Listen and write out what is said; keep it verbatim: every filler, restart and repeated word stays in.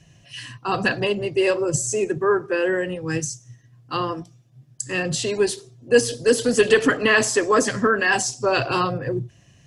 um, that made me be able to see the bird better anyways. Um, and she was, this, this was a different nest. It wasn't her nest, but um, it